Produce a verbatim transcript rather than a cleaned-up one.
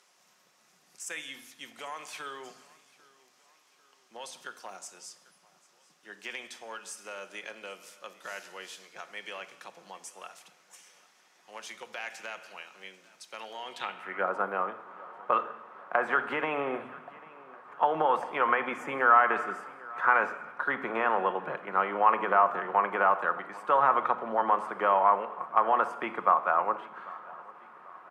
say you've, you've gone through most of your classes. You're getting towards the, the end of, of graduation. You got maybe like a couple months left. I want you to go back to that point. I mean, it's been a long time for you guys, I know. But as you're getting almost, you know, maybe senioritis is kind of creeping in a little bit. You know, you want to get out there, you want to get out there, but you still have a couple more months to go. I, I want to speak about that. I want you,